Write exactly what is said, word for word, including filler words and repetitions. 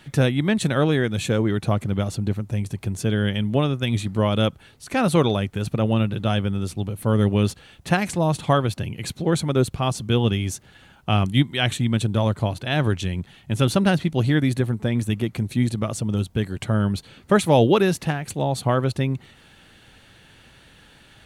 Uh, you mentioned earlier in the show we were talking about some different things to consider, and one of the things you brought up, it's kind of sort of like this, but I wanted to dive into this a little bit further, was tax loss harvesting. Explore some of those possibilities. Um, you actually you mentioned dollar cost averaging, and so sometimes people hear these different things, they get confused about some of those bigger terms. First of all, what is tax loss harvesting?